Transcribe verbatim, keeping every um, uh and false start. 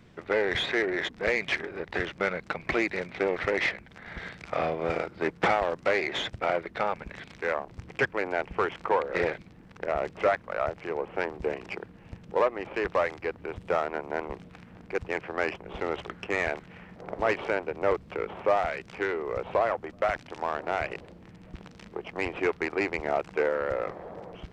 A very serious danger that there's been a complete infiltration of uh, the power base by the communists. Yeah, particularly in that first core. Yeah. Yeah, exactly. I feel the same danger. Well, let me see if I can get this done and then get the information as soon as we can. I might send a note to Cy, too. Uh, Cy will be back tomorrow night, which means he'll be leaving out there uh,